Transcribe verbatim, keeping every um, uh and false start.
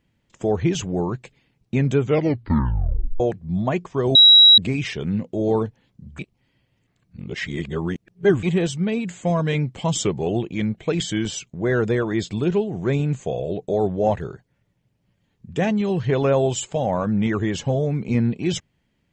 for his work in developing micro-irrigation or it has made farming possible in places where there is little rainfall or water. Daniel Hillel's farm near his home in Israel